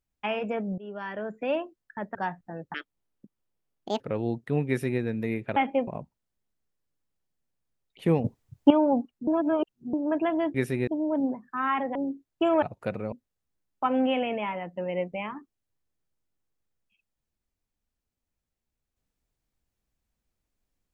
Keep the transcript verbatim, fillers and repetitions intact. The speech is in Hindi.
आए जब दीवारों से खत का संसार। प्रभु क्यों किसी की जिंदगी खराब ऐसे हो आप? क्यों क्यों क्यों तो, मतलब जब किसी की तुम हार गए क्यों खराब कर रहे हो? पंगे लेने आ जाते हो मेरे से? हाँ,